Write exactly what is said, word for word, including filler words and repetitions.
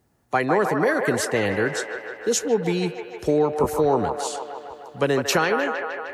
By North American standards, this will be poor performance. But in China,